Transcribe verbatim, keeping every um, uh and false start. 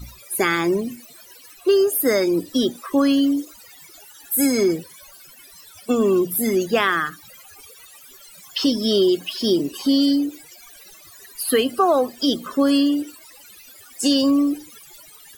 三理神一开，子五子也，辟以平天，随风一开，今